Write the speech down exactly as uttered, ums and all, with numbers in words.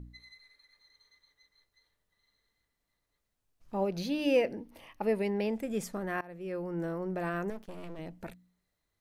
Oggi avevo in mente di suonarvi un, un brano che mi è